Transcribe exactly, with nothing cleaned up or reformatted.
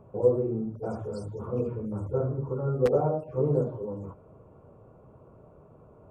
آغاز این بحث از سخنشون مطرح میکنن و بعد چنین از خدا